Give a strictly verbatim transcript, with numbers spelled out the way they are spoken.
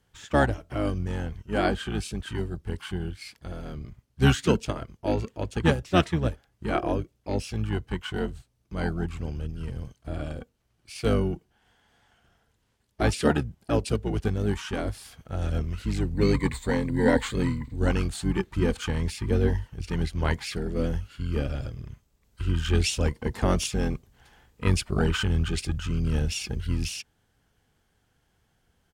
Startup. Oh man, yeah, I should have sent you over pictures. Um, there's still time. I'll I'll take. Yeah, a, it's not too late. Yeah, I'll I'll send you a picture of my original menu. Uh, so I started El Topo with another chef. Um, he's a really good friend. We were actually running food at P F Chang's together. His name is Mike Serva. He um, he's just like a constant inspiration and just a genius. And he's